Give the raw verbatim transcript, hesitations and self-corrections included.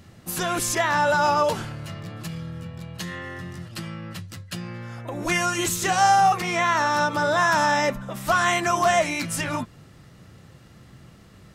So shallow. Will you show me I'm alive? Find a way to